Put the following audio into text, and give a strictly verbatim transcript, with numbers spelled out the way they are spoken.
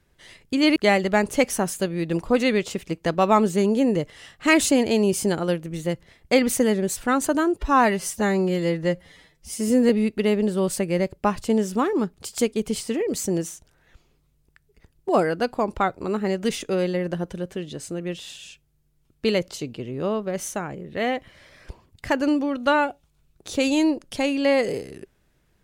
İleri geldi, ben Teksas'ta büyüdüm, koca bir çiftlikte, babam zengindi, her şeyin en iyisini alırdı bize. Elbiselerimiz Fransa'dan, Paris'ten gelirdi. Sizin de büyük bir eviniz olsa gerek, bahçeniz var mı? Çiçek yetiştirir misiniz? Bu arada kompartmana hani dış öğeleri de hatırlatırcasına bir biletçi giriyor vesaire. Kadın burada Kay'in Kay'le